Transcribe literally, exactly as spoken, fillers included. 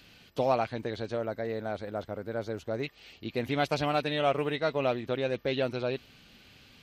toda la gente que se ha echado en la calle en las, en las carreteras de Euskadi, y que encima esta semana ha tenido la rúbrica con la victoria de Pello antes de ayer.